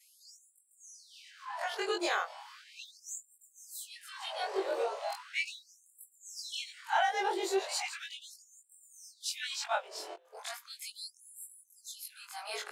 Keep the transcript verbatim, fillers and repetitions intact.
Każdego dnia. Jak to wygląda? Ale najważniejsze dzisiaj, że będziemy się bawić. Uczestnicy musi sobie zamieszkać.